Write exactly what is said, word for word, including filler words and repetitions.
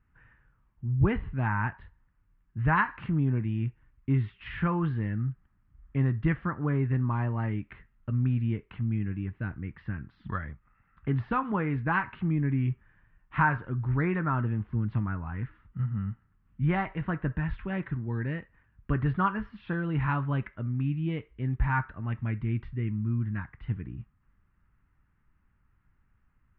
With that, that community is chosen in a different way than my, like, immediate community, if that makes sense. Right. In some ways, that community has a great amount of influence on my life. Mm-hmm. Yet, it's, like, the best way I could word it, but does not necessarily have, like, immediate impact on, like, my day-to-day mood and activity.